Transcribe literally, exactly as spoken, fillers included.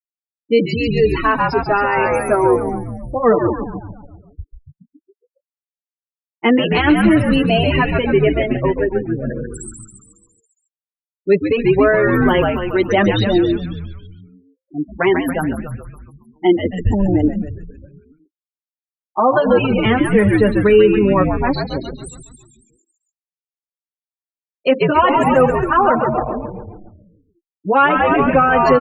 Did Jesus have to die so horribly? And the answers we may have been given over the years, with big words like redemption and ransom and atonement. All of these answers just raise more questions. If God is so powerful, why did God just